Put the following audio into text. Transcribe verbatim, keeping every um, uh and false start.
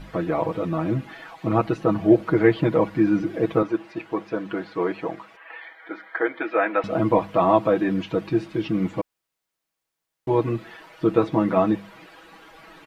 Mal ja oder nein, und hat es dann hochgerechnet auf diese etwa siebzig Prozent Durchseuchung. Das könnte sein, dass einfach da bei den statistischen wurden, sodass man gar nicht